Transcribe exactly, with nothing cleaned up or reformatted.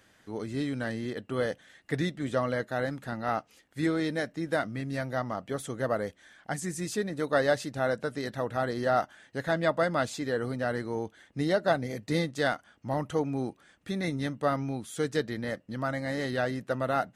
ကိုအရေးယူနိုင်ရေးအတွက်ကတိပြုကြောင်းလဲကာရင်ခန်က ဗီအိုအေ နဲ့တီးသန့်မေးမြန်းခန်းမှာပြောဆိုခဲ့ပါတယ်။ အိုင် စီ စီ ရှေ့နေချုပ်ကရရှိထားတဲ့သက်သေအထောက်အထားတွေအရရခိုင်မြောက်ပိုင်းမှာရှိတဲ့ရိုဟင်ဂျာတွေကိုနေရပ်ကနေအတင်းအကျပ်မောင်းထုတ်မှု၊ဖိနှိပ်ညှဉ်းပန်းမှုစွဲချက်တွေနဲ့မြန်မာနိုင်ငံရဲ့ယာယီသမ္မတ